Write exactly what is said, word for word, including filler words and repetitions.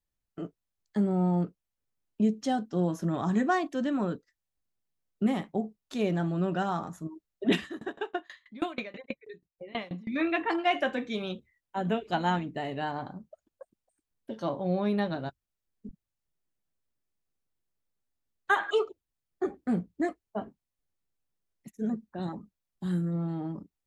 あのー、言っちゃうと、そのアルバイトでもね、OK なものが、その料理が出てくるってね、自分が考えたときに、あ、どうかなみたいな、とか思いながら。あ、いい、うん、うん、なんか、なんか、あのー